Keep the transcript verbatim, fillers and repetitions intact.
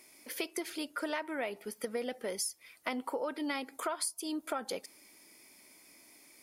Effectively collaborate with developers and coordinate cross-team projects.